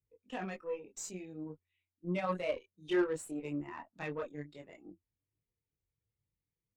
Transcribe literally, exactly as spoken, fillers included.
chemically to know that you're receiving that by what you're giving.